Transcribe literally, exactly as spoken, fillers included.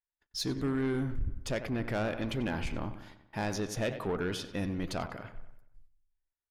Subaru Technica International has its headquarters in Mitaka.